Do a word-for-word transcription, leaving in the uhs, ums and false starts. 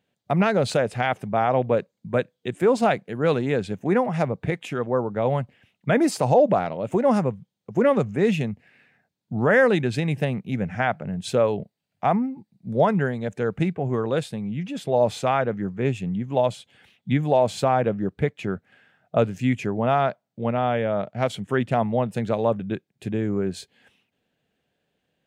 I'm not going to say it's half the battle, but but it feels like it really is. If we don't have a picture of where we're going, maybe it's the whole battle. If we don't have a if we don't have a vision, rarely does anything even happen. And so I'm wondering if there are people who are listening, you just lost sight of your vision. You've lost you've lost sight of your picture of the future. When I when I uh, have some free time, one of the things I love to do, to do is